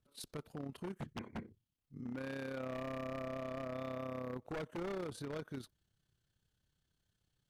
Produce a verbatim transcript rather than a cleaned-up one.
c'est pas trop mon truc. Mais euh, quoique, c'est vrai que